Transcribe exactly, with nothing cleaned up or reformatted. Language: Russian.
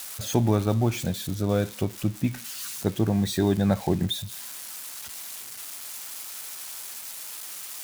Особую озабоченность вызывает тот тупик, в котором мы сегодня находимся.